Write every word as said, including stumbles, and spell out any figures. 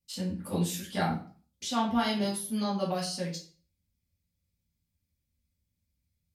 Şimdi konuşurken. Şampanya mevzusundan da başlarız.